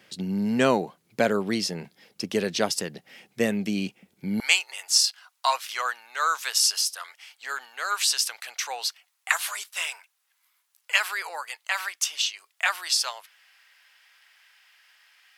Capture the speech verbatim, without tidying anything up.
There's no better reason to get adjusted than the maintenance of your nervous system. Your nerve system controls everything. Every organ, every tissue, every cell.